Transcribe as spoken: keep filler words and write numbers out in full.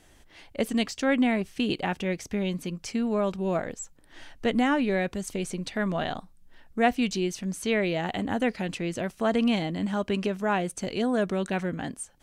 It's an extraordinary feat after experiencing two world wars. But now Europe is facing turmoil. Refugees from Syria and other countries are flooding in and helping give rise to illiberal governments.